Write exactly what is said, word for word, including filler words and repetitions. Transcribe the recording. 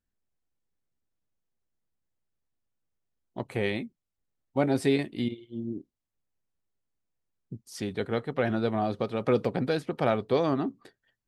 Ok. Bueno, sí, y sí, yo creo que por ahí nos demoramos cuatro horas, pero toca entonces preparar todo, ¿no?